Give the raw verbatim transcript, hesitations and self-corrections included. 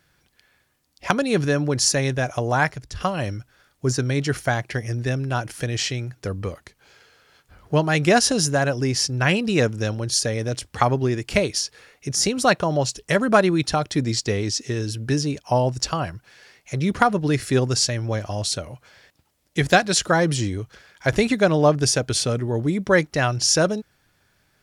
How many of them would say that a lack of time was a major factor in them not finishing their book? Well, my guess is that at least ninety of them would say that's probably the case. It seems like almost everybody we talk to these days is busy all the time, and you probably feel the same way also. If that describes you, I think you're going to love this episode where we break down seven